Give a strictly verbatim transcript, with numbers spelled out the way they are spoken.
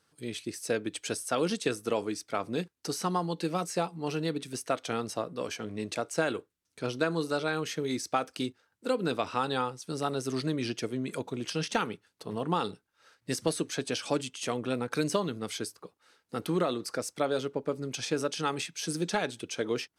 jeśli chce być przez całe życie zdrowy i sprawny, to sama motywacja może nie być wystarczająca do osiągnięcia celu. Każdemu zdarzają się jej spadki, drobne wahania związane z różnymi życiowymi okolicznościami. To normalne. Nie sposób przecież chodzić ciągle nakręconym na wszystko. Natura ludzka sprawia, że po pewnym czasie zaczynamy się przyzwyczajać do czegoś,